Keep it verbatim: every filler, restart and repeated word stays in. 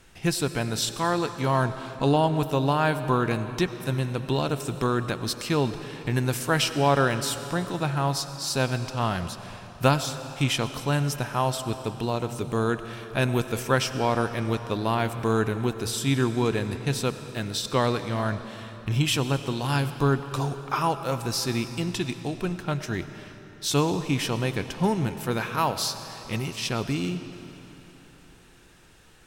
hyssop and the scarlet yarn along with the live bird, and dip them in the blood of the bird that was killed and in the fresh water, and sprinkle the house seven times. Thus he shall cleanse the house with the blood of the bird, and with the fresh water, and with the live bird, and with the cedar wood, and the hyssop, and the scarlet yarn. And he shall let the live bird go out of the city into the open country. So he shall make atonement for the house, and it shall be